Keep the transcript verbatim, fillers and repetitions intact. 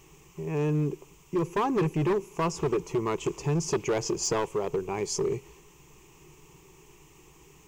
And you'll find that if you don't fuss with it too much, it tends to dress itself rather nicely.